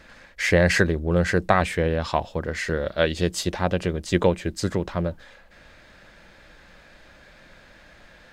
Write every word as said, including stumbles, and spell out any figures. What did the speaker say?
实验室里，无论是大学也好，或者是呃一些其他的这个机构去资助他们。